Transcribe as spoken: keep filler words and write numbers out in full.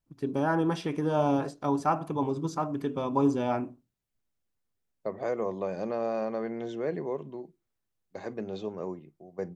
بتبقى يعني ماشية كده، أو ساعات بتبقى مظبوط ساعات بتبقى بايظة يعني. طب حلو والله. انا انا بالنسبه لي برضو بحب النظام قوي،